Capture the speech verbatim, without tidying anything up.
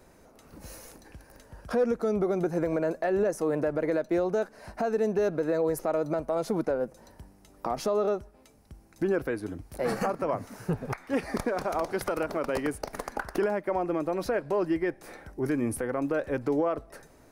Hayırlı gün, bugün biz hedin menen elli oyunda bergelep yıldık. Hadirinde bizden oyuncularımızdan tanışıp ötebid. Karşılığız. Binyer Feyzülüm. Artaban. Alkışlar rahmet aygiz. Kelehe komandaman tanışayıq. Бұл егет өзен Instagramda Eduard